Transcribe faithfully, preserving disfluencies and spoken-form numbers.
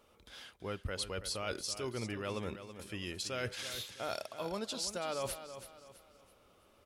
WordPress website, it's still going to be relevant for you. So uh, I want to just start off